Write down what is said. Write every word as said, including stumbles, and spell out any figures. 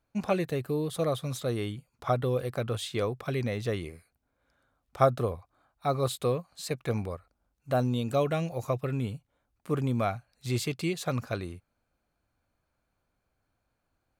ओणम फालिथायखौ सरासनस्रायै भाद' एकादशीआव फालिनाय जायो, भाद्र' (आगस्ट'-सेप्तेम्बर) दाननि गावदां अखाफोरनि पुर्णिमा जिसेथि सानखालि।